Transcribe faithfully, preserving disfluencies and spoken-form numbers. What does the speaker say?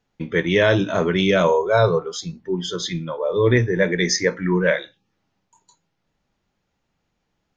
imperial habría ahogado los impulsos innovadores de la Grecia plural.